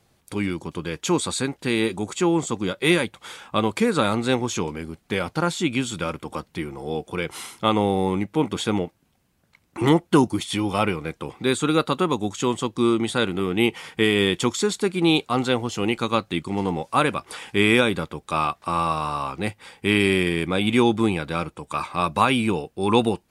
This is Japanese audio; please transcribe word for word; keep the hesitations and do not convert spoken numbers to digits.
ということで、調査選定、極超音速や エーアイ と、あの経済安全保障をめぐって新しい技術であるとかっていうのを、これあの日本としても持っておく必要があるよねと。で、それが例えば極超音速ミサイルのように、えー、直接的に安全保障にかかっていくものもあれば、エーアイ だとか、あね、えー、まあ医療分野であるとか、バイオ、ロボッ